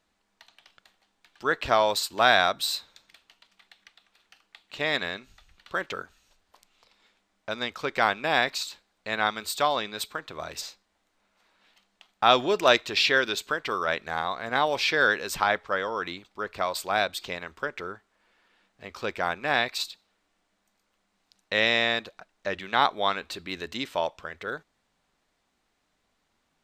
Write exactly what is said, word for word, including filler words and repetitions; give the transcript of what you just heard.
Brickhouse Labs, Canon printer. And then click on Next, and I'm installing this print device. I would like to share this printer right now, and I will share it as high priority Brickhouse Labs Canon printer, and click on Next. And I do not want it to be the default printer.